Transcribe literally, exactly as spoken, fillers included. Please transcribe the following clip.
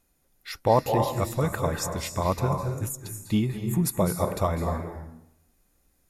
Sportlich erfolgreichste Sparte ist die Fußballabteilung.